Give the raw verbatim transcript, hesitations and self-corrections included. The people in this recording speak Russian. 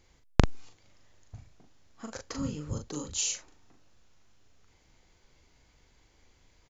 а кто его дочь